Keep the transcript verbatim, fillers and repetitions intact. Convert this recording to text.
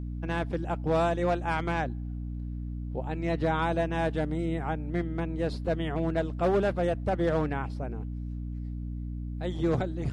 لنا في الأقوال والأعمال، وأن يجعلنا جميعا ممن يستمعون القول فيتبعون أحسنه. أيها الإخوة